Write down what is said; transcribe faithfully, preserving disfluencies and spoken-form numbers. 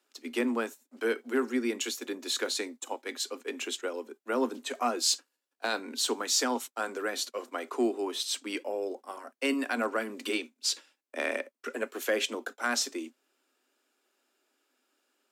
to begin with, but we're really interested in discussing topics of interest relevant, relevant to us. Um, so myself and the rest of my co-hosts, we all are in and around games uh, in a professional capacity.